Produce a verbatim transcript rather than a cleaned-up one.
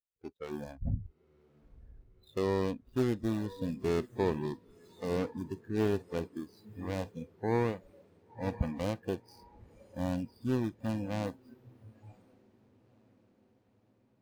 tutorial. So here we'll be using the for loop. So you declare it like this. You're writing for, open brackets, and here we can write